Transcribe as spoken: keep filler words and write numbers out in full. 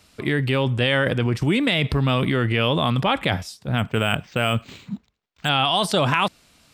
your guild there, which we may promote your guild on the podcast after that. So uh, also house